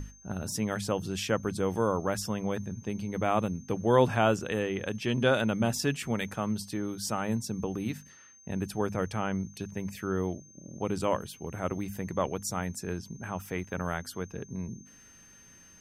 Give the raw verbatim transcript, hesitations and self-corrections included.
uh, seeing ourselves as shepherds over or wrestling with and thinking about. And the world has a agenda and a message when it comes to science and belief, and it's worth our time to think through what is ours. What, how do we think about what science is, how faith interacts with it, and